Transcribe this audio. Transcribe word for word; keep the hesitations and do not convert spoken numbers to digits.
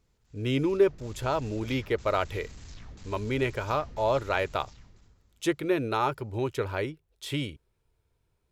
Nano نے پوچھا مولی کے پراٹھے، ممی نے کہا اور رائتہ۔ چک نے ناک بھوں چڑھائی، چھی!